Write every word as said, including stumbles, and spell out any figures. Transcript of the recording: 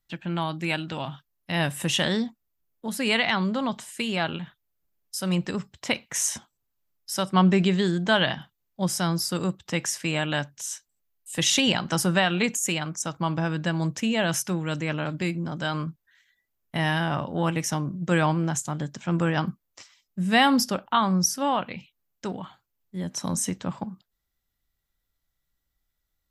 entreprenaddel då eh, för sig. Och så är det ändå något fel som inte upptäcks. Så att man bygger vidare och sen så upptäcks felet för sent. Alltså väldigt sent så att man behöver demontera stora delar av byggnaden eh, och liksom börja om nästan lite från början. Vem står ansvarig då i ett sån situation?